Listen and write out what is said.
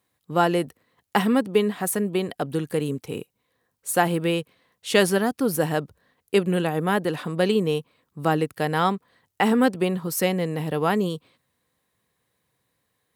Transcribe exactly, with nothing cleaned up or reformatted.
والد احمد بن حسن بن عبد الکریم تھے صاحبِ شذرات الذھب ابن العماد الحنبلی نے والد کا نام احمد بن حسین النہروانی